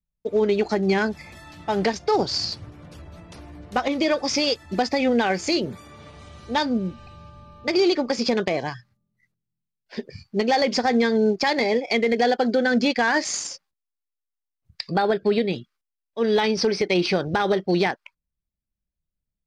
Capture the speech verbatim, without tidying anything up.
kukunin yung kanyang panggastos. Baka hindi raw kasi basta yung nursing. Nag, naglilikom kasi siya ng pera. Nagla-live sa kanyang channel and then naglalapag doon ng GCash. Bawal po yun eh. Online solicitation. Bawal po yan.